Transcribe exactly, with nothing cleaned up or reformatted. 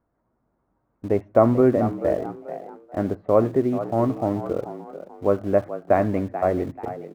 They stumbled and fell, and the solitary Hornfounder was left standing silently.